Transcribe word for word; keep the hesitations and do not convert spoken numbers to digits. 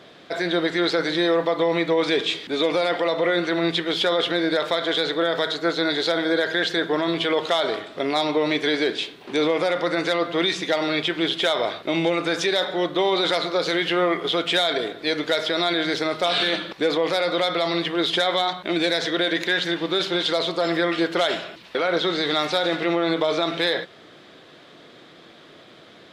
Atinge obiectivul strategiei Europa două mii douăzeci. Dezvoltarea colaborării între municipiul social și mediul de afaceri și asigurarea facilităților necesare în vederea creșterii economice locale până în anul două mii treizeci. Dezvoltarea potențialului turistic al municipiului Suceava. Îmbunătățirea cu douăzeci la sută a serviciilor sociale, educaționale și de sănătate. Dezvoltarea durabilă a municipiului Suceava în vederea asigurării creșterii cu doisprezece la sută a nivelului de trai. La resurse de finanțare, în primul rând, ne bazăm pe